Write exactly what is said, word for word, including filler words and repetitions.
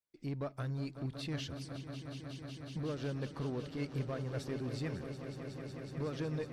ибо они утешатся. Блаженны кроткие, ибо они наследуют землю. Блаженны